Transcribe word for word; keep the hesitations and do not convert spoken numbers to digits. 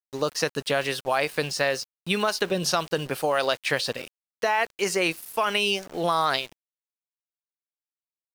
looks at the judge's wife and says, "You must have been something before electricity." That is a funny line.